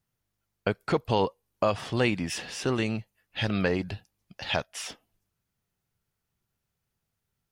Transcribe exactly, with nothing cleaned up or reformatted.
A couple of ladies selling handmade hats.